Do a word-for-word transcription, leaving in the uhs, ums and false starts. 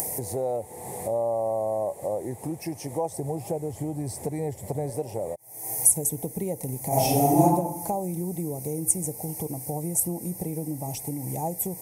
z, uh, uh, uključujući goste muzičari ljudi iz trinaest četrnaest država. Sve su to prijatelji, kaže Leonardo, kao i ljudi u Agenciji za kulturno-povijesnu i prirodnu baštinu u Jajcu,